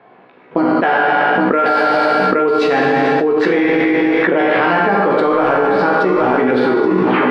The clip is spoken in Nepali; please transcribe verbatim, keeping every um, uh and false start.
पट्टा, ब्रस, ब्रौछ्यान, ओछ्रे र खानाका कचौराहरू साँच्चै भाविन सुरु